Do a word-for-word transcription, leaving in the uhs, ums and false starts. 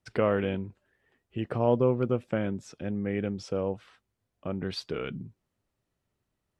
garden, he called over the fence and made himself understood.